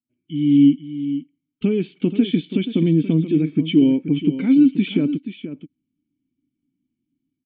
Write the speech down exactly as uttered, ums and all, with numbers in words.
I, i to jest, to też jest coś, co mnie niesamowicie zachwyciło. Po prostu każdy z tych światów